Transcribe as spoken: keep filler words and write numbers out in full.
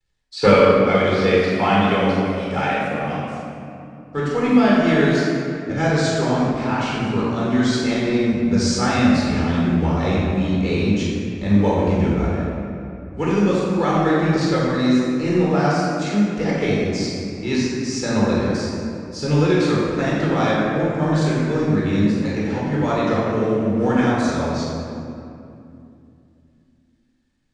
So I would just say it's fine to go on a cookie diet for a month. For twenty-five years, I've had a strong passion for understanding the science behind why we age and what we can do about it. One of the most groundbreaking discoveries in the last two decades is senolytics. Senolytics are plant-derived or pharmaceutical ingredients that can help your body drop old, worn-out cells